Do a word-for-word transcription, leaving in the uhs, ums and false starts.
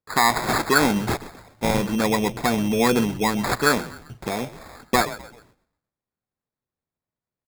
cross strings, and you know when we're playing more than one string, okay? But